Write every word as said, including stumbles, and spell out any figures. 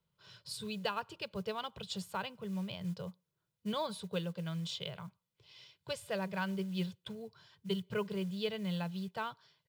sui dati che potevano processare in quel momento, non su quello che non c'era. Questa è la grande virtù del progredire nella vita